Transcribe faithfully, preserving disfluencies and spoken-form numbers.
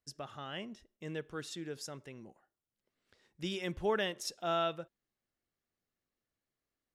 behind in the pursuit of something more. The importance of